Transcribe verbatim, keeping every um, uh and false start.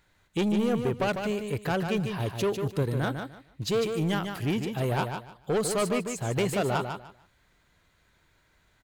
ᱤᱧ ᱱᱤᱭᱟᱹ ᱵᱮᱯᱟᱨᱛᱮ ᱮᱠᱟᱞ ᱜᱤᱧ ᱦᱟᱭᱪᱚ ᱩᱛᱟᱹᱨᱮᱱᱟ ᱡᱮ ᱤᱧᱟᱹᱜ ᱯᱷᱨᱤᱡᱽ ᱟᱭᱟᱜ ᱚᱥᱟᱵᱷᱟᱵᱤᱠ ᱥᱟᱰᱮ ᱥᱟᱞᱟᱜ